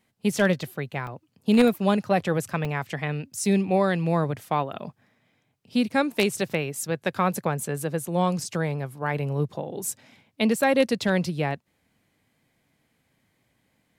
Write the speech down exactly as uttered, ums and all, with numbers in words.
He started to freak out. He knew if one collector was coming after him, soon more and more would follow. He'd come face to face with the consequences of his long string of writing loopholes and decided to turn to yet